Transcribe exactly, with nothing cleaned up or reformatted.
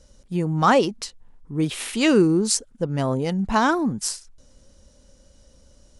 You might refuse the million pounds.